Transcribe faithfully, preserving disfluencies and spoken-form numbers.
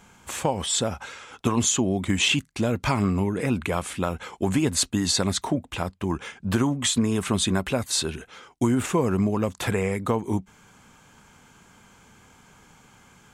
Fasa då de såg hur kittlar, pannor, eldgafflar och vedspisarnas kokplattor drogs ner från sina platser och hur föremål av trä gav upp